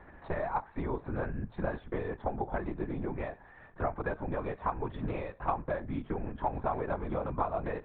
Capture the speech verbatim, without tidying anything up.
제 악시오스는 지난 십일 정부 관리들을 인용해 트럼프 대통령의 참모진이 다음 달 미중 정상회담을 여는 방안을